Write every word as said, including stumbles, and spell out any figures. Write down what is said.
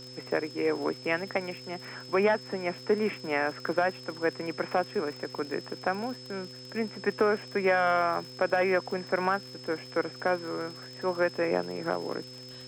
у Сяргея. Вось яны, канешне, бояцца нешта лішняе сказаць, чтобы гэта не прасачылася куды-то. Таму, в принципе, тое, што я падаю якую інфармацыю, тое, што расказваю, все гэта яны і гавораць.